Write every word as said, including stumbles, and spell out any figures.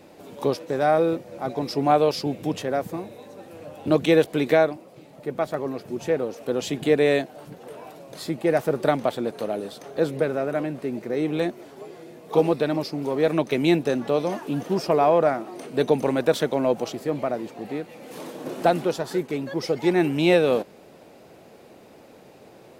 Cospedal ha consumado su pucherazo. No quiere explicar qué pasa con los pucheros, pero sí quiere, sí quiere hacer trampas electorales. Es verdaderamente increíble cómo tenemos un gobierno que miente en todo, incluso a la hora de comprometerse con la oposición para discutir. Tanto es así que incluso tienen miedo